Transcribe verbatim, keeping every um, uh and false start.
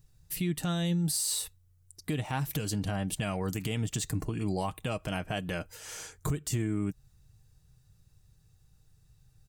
a few times, a good half dozen times now, where the game is just completely locked up and I've had to quit to